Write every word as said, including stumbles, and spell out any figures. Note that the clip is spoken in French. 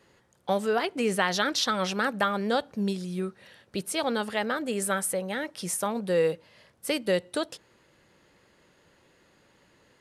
On veut être des agents de changement dans notre milieu. Puis, tu sais, on a vraiment des enseignants qui sont de, tu sais, de toutes